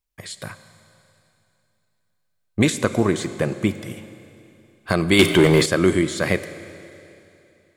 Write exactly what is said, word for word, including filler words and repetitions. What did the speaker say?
Mistä? Mistä Kuri sitten piti? Hän viihtyi niissä lyhyissä hetkissä.